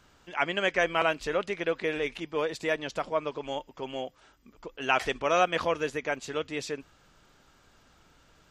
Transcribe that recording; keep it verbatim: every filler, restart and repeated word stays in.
A mí no me cae mal Ancelotti, creo que el equipo este año está jugando como, como la temporada mejor desde que Ancelotti es en...